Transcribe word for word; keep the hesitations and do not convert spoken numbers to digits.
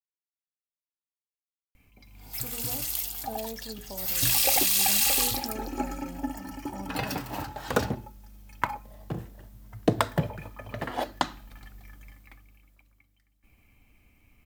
To the west closely borders the Valencia territory and Cornwall.